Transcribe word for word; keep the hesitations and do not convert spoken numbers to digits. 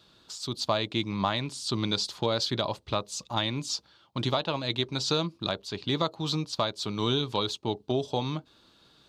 zu zwei gegen Mainz, zumindest vorerst wieder auf Platz eins. Und die weiteren Ergebnisse: Leipzig-Leverkusen zwei zu null, Wolfsburg-Bochum